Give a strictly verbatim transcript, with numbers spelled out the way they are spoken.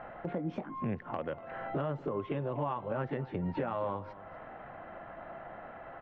分享。嗯，好的。那首先的话，我要先请教